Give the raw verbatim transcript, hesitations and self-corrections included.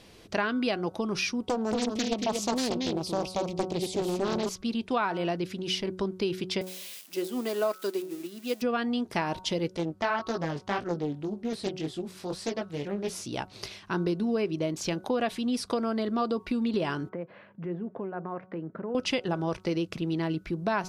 Entrambi hanno conosciuto momenti di abbassamento, una sorta di depressione umana e spirituale, la definisce il pontefice. Gesù nell'orto degli ulivi e Giovanni in carcere, tentato dal tarlo del dubbio se Gesù fosse davvero il Messia. Ambedue, evidenzia ancora, finiscono nel modo più umiliante. Gesù con la morte in croce, la morte dei criminali più bassi,